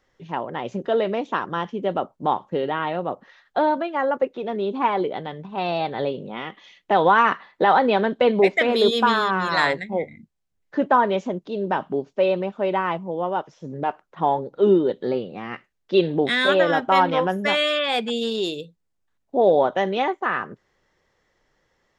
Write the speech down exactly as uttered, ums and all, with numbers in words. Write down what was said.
แถวไหนฉันก็เลยไม่สามารถที่จะแบบบอกเธอได้ว่าแบบเออไม่งั้นเราไปกินอันนี้แทนหรืออันนั้นแทนอะไรอย่างเงี้ยแต่ว่าแล้วอันเนี้ยมันเป็นบุฟเฟ่ต์หเอ้ยแต่มีรือเปล่ามีมีร้านอาผมหารคือตอนเนี้ยฉันกินแบบบุฟเฟ่ต์ไม่ค่อยได้เพราะว่าแบบฉันแบบท้องอืดอะไรอย่างเงี้ยกินบุฟอ้าวเฟ่ต์แต่มันเป็นแล้วตอนเนี้ยบุฟเฟ่มันแบบต์ดีโหแต่เนี้ยสาม